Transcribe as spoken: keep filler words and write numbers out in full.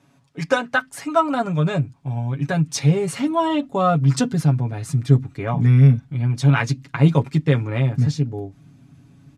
일단 딱 생각나는 거는 어, 일단 제 생활과 밀접해서 한번 말씀드려볼게요. 네. 왜냐하면 저는 아직 아이가 없기 때문에 네. 사실 뭐